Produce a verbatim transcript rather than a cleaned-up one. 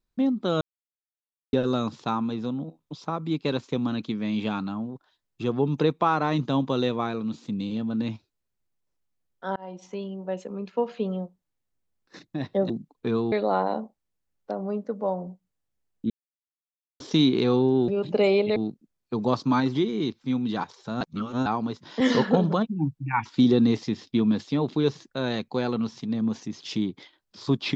Comentando que ia lançar, mas eu não, não sabia que era semana que vem já, não. Já vou me preparar então para levar ela no cinema, né? Ai, sim, vai ser muito fofinho. Eu vou Eu, ver lá, tá muito bom. se eu, Vi o trailer. eu, eu gosto mais de filme de ação e tal, mas eu acompanho muito minha filha nesses filmes assim. Eu fui ass- eh, com ela no cinema assistir